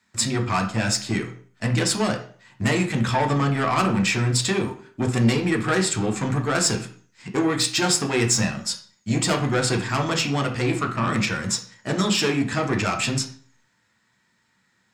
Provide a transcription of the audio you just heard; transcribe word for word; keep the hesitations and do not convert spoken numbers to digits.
to your podcast queue. And guess what? Now you can call them on your auto insurance too with the Name Your Price tool from Progressive. It works just the way it sounds. You tell Progressive how much you want to pay for car insurance, and they'll show you coverage options